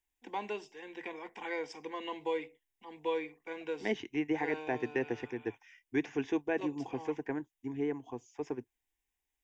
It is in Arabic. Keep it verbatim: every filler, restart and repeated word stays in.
بانداز، لان دي كانت اكتر حاجه بستخدمها، نمباي نمباي بانداز. ماشي، دي دي حاجات بتاعت الداتا، شكل آه الداتا. بيوتيفول سوب بقى دي بالظبط اه. مخصصه كمان، دي هي مخصصه